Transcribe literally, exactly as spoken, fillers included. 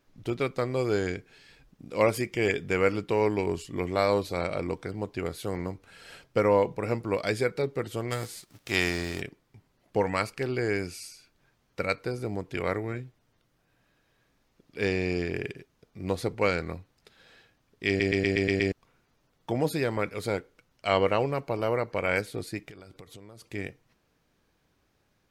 estoy tratando de, ahora sí que de verle todos los, los lados a, a lo que es motivación, ¿no? Pero, por ejemplo, hay ciertas personas que por más que les trates de motivar, güey, eh, no se puede, ¿no? Eh, ¿Cómo se llama? O sea, ¿habrá una palabra para eso? Sí, que las personas que